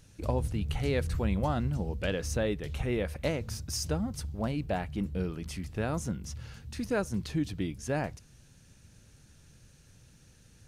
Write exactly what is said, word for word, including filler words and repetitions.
of the K F twenty-one, or better say the K F X, starts way back in early two thousands, two thousand two to be exact.